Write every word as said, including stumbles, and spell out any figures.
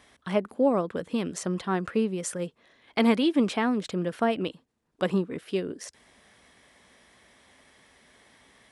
I had quarreled with him some time previously, and had even challenged him to fight me, but he refused.